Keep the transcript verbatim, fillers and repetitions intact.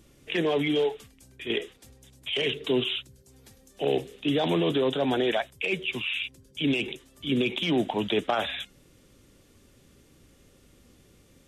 que no ha habido eh, gestos o, digámoslo de otra manera, hechos ine- inequívocos de paz.